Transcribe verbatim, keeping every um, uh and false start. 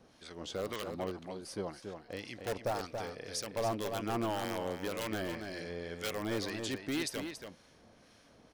considerato che la mole di produzione è importante, stiamo parlando del nano vialone veronese I G P, stiamo